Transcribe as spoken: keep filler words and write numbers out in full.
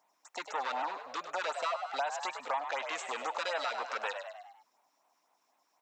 ಅಸ್ತಿತ್ವವನ್ನು ದುಗ್ಧರಸ plastic bronchitis ಎಂದು ಕರೆಯಲಾಗುತ್ತದೆ.